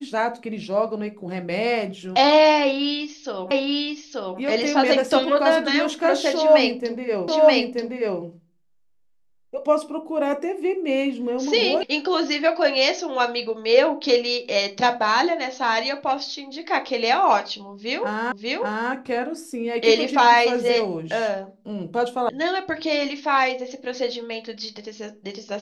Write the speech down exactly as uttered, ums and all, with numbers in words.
jato que eles jogam, né, com remédio. É isso, é isso. E eu Eles tenho medo fazem assim por causa toda, dos né, meus um cachorros, procedimento. entendeu? Cachorro, Procedimento. entendeu? Eu posso procurar até ver mesmo, é uma Sim, boa. inclusive eu conheço um amigo meu que ele eh, trabalha nessa área e eu posso te indicar que ele é ótimo, viu? Ah, Viu? ah, quero sim. Aí o que que eu Ele tive que faz. fazer eh, hoje? ah, Hum, pode falar. Não, é porque ele faz esse procedimento de detecta- detectação